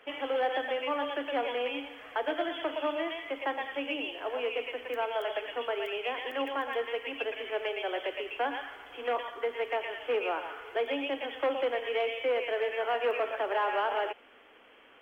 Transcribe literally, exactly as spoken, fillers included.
Saludar també molt especialment a totes les persones que estan seguint avui aquest Festival de la Cançó Marinera i no ho fan des d'aquí precisament de la Catifa, sinó des de casa seva. La gent que ens escolten en directe a través de Ràdio Costa Brava, Ràdio